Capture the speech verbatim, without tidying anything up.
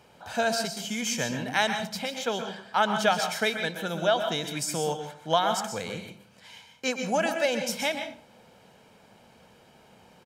persecution and potential unjust treatment for the wealthy, as we saw last week, it would have been tempting